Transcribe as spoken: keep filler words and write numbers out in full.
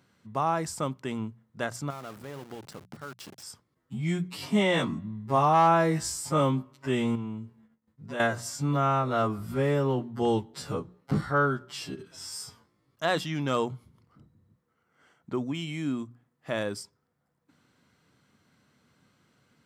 buy something that's not available to purchase. You can't buy something that's not available to purchase. As you know, the Wii U has